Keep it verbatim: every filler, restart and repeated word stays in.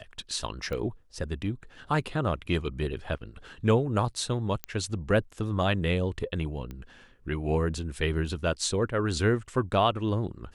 Sancho, said the Duke. I cannot give a bit of heaven, no, not so much as the breadth of my nail to anyone. Rewards and favors of that sort are reserved for God alone.